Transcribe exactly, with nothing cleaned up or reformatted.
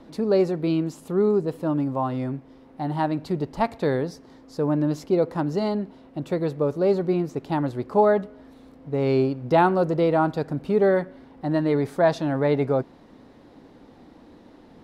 two laser beams through the filming volume and having two detectors. So when the mosquito comes in and triggers both laser beams, the cameras record, they download the data onto a computer, and then they refresh and are ready to go.